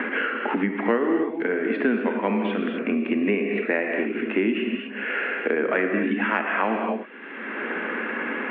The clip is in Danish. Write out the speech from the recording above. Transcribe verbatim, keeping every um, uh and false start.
Kunne vi prøve, øh, i stedet for at komme med sådan en generisk gamification, øh, og jeg ved, I har et hav